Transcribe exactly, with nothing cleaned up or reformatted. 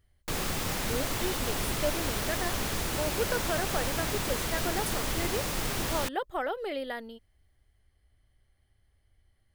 ମୁଁ ଏ ଏକ୍ସପେରିମେଣ୍ଟଟା ବହୁତ ଥର କରିବାକୁ ଚେଷ୍ଟା କଲା ସତ୍ତ୍ୱେ ବି ଭଲ ଫଳ ମିଳିଲାନି ।